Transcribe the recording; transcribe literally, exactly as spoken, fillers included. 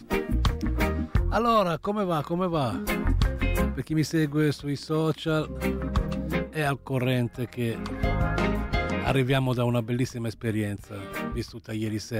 Allora, come va? Come va? Per chi mi segue sui social è al corrente che arriviamo da una bellissima esperienza vissuta ieri sera.